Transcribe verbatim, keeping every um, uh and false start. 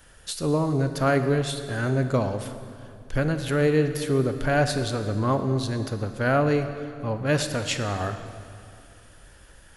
Just along the Tigris and the Gulf, penetrated through the passes of the mountains into the valley of Estachar,